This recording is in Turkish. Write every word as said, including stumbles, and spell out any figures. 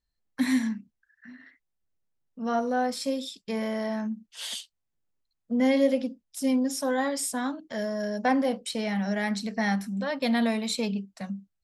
Valla şey e, nerelere gittiğimi sorarsan e, ben de hep şey yani öğrencilik hayatımda genel öyle şey gittim.